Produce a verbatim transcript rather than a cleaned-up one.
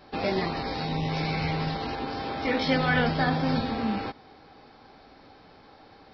真的，这水果都啥时候？